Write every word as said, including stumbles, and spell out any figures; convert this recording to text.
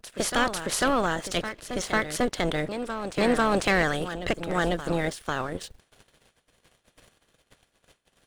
His thoughts were so elastic, his heart so tender, he involuntarily picked one of the nearest flowers.